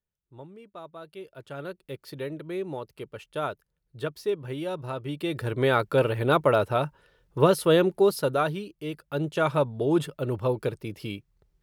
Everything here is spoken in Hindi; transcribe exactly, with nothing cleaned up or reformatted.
मम्मी-पापा के अचानक एक्सीडेंट में मौत के पश्चात, जब से भैया-भाभी के घर में आकर रहना पड़ा था, वह स्वयं को सदा ही एक अनचाहा बोझ अनुभव करती थी।